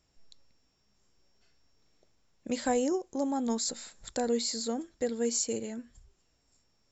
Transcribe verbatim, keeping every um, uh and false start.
михаил ломоносов второй сезон первая серия